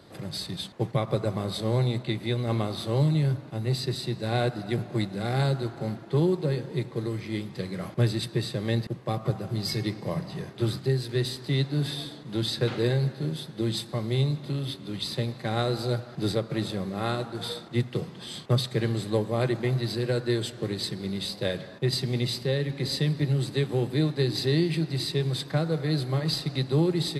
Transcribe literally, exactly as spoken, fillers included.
Francisco, o Papa da Amazônia, que viu na Amazônia a necessidade de um cuidado com toda a ecologia integral, mas especialmente o Papa da Misericórdia, dos desvestidos, dos sedentos, dos famintos, dos sem casa, dos aprisionados, de todos. Nós queremos louvar e bendizer a Deus por esse ministério, esse ministério que sempre nos devolveu o desejo de sermos cada vez mais seguidores